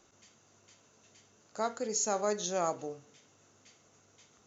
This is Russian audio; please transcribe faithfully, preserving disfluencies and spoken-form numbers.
как рисовать жабу